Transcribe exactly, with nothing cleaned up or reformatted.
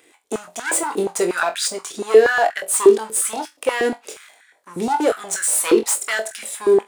In diesem Interviewabschnitt hier erzählt uns Silke, wie wir unser Selbstwertgefühl